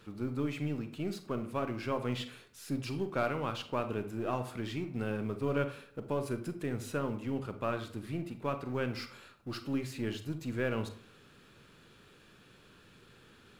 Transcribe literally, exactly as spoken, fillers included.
de dois mil e quinze, quando vários jovens se deslocaram à esquadra de Alfragide, na Amadora, após a detenção de um rapaz de vinte e quatro anos. Os polícias detiveram-se